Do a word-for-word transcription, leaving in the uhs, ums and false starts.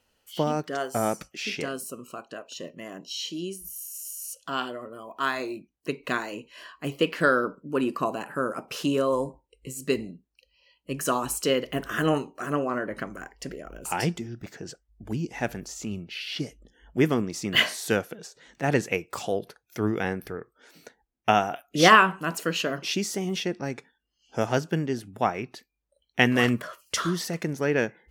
fucked she does, up she shit. She does some fucked up shit, man. She's, I don't know. I think I, I think her, what do you call that? Her appeal has been exhausted, and I don't, I don't want her to come back, to be honest. I do, because we haven't seen shit. We've only seen the surface. That is a cult through and through. Uh, yeah, she, that's for sure. She's saying shit like her husband is white, and then two seconds later